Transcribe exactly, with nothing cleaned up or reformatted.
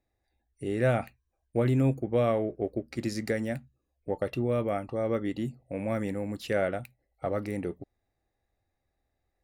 era walina okubaawo okukkiriziganya wakati w'abantu ababiri, omwami n'omukyala abagenda oku